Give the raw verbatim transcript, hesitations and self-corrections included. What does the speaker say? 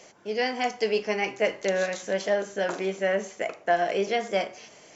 you don't have to be connected to social services sector it's just that